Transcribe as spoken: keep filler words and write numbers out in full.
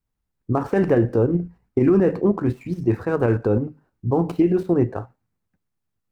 Marcel Dalton est l'honnête oncle suisse des frères Dalton, banquier de son état.